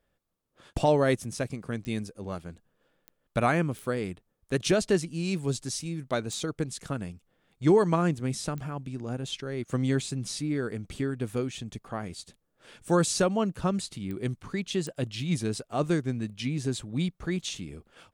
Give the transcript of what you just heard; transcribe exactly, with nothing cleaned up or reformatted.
Paul writes in Second Corinthians eleven, "But I am afraid that just as Eve was deceived by the serpent's cunning, your minds may somehow be led astray from your sincere and pure devotion to Christ. For if someone comes to you and preaches a Jesus other than the Jesus we preach to you,